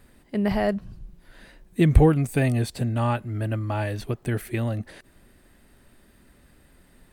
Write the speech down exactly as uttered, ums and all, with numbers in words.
in the head. The important thing is to not minimize what they're feeling.